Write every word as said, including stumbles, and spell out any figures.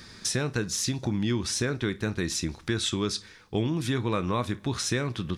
de cinco mil cento e oitenta e cinco pessoas, ou um vírgula nove por cento do